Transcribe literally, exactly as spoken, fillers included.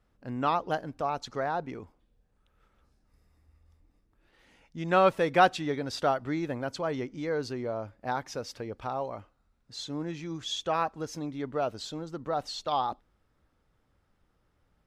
and not letting thoughts grab you. You know if they got you, you're going to start breathing. That's why your ears are your access to your power. As soon as you stop listening to your breath, as soon as the breath stops,